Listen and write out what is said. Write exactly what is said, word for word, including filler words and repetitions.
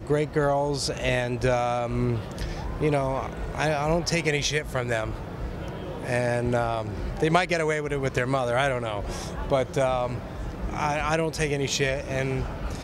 Great girls, and um, you know, I, I don't take any shit from them. And um, they might get away with it with their mother, I don't know. But um, I, I don't take any shit. And